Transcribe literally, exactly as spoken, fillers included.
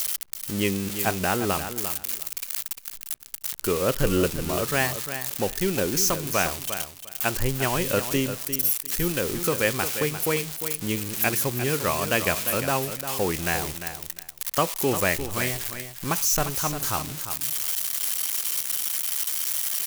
Nhưng anh đã lầm. Cửa thình lình mở ra, một thiếu nữ xông vào. Anh thấy nhói ở tim. Thiếu nữ có vẻ mặt quen quen, nhưng anh không nhớ rõ đã gặp ở đâu, hồi nào. Tóc cô vàng hoe, mắt xanh thâm thẳm.